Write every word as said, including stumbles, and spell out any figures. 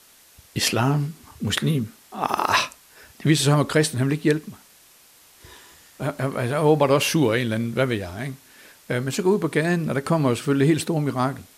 islam, muslim. Ah, det viser sig, at kristen, han vil ikke hjælpe mig. Jeg, jeg håber, der også sur en eller anden, hvad ved jeg, ikke? Men så går jeg ud på gaden, og der kommer jo selvfølgelig helt store mirakel.